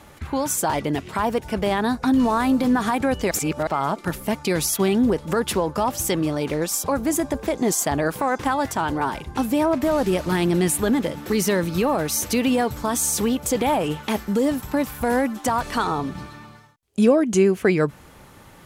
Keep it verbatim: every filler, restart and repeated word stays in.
Poolside in a private cabana, unwind in the hydrotherapy spa, perfect your swing with virtual golf simulators, or visit the fitness center for a Peloton ride. Availability at Langham is limited. Reserve your Studio Plus suite today at live preferred dot com. You're due for your